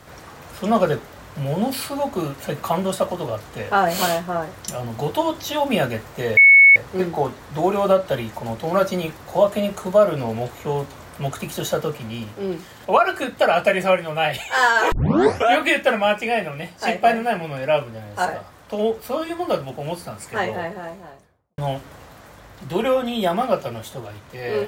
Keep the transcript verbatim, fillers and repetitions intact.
その中でものすごく最近感動したことがあって、はいはいはい、あのご当地お土産って結構同僚だったりこの友達に小分けに配るのを目標目的とした時に、うん、悪く言ったら当たり障りのないよく言ったら間違いのね、はいはい、失敗のないものを選ぶじゃないですか、はい、とそういうものだと僕思ってたんですけど、はいはいはいはい、の同僚に山形の人がいて、